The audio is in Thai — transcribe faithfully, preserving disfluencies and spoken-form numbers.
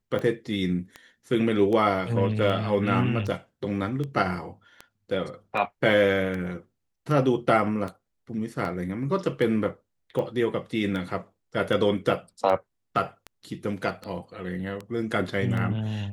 ประเทศจีน ซึ่งไม่รู้ว่าอืเขาจะเอาน้ำมาจากมตรงนั้นหรือเปล่า แต่ครับแต่ถ้าดูตามหลักภูมิศาสตร์อะไรเงี้ยมันก็จะเป็นแบบเกาะเดียวกับจีนนะครับแต่อาจจะโดนจัดครับตัดขีดจำกัดออกอะไรเงี้ยเรื่องการใช้อืน้